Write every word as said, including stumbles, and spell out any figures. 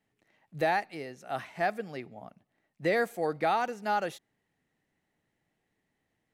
That is a heavenly one. Therefore, God is not ashamed